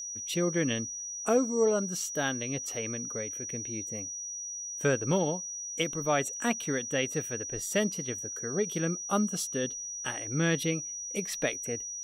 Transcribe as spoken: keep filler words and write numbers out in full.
of children and overall understanding attainment grade for computing. Furthermore, it provides accurate data for the percentage of the curriculum understood at emerging, expected